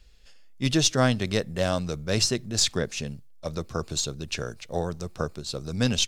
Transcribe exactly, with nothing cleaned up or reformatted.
You're just trying to get down the basic description of the purpose of the church or the purpose of the ministry.